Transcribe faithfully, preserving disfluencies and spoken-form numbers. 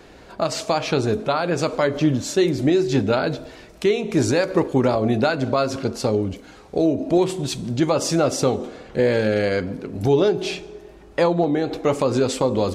As faixas etárias a partir de seis meses de idade. Quem quiser procurar a unidade básica de saúde ou o posto de vacinação é, volante, é o momento para fazer a sua dose.